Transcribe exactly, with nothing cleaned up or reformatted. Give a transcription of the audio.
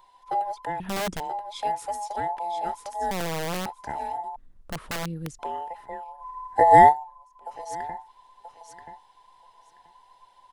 before he was born.